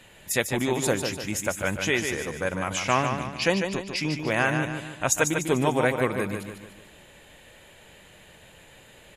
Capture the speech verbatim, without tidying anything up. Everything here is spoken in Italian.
Sia curiosa, il ciclista francese Robert Marchand, di centocinque anni, ha stabilito il nuovo record di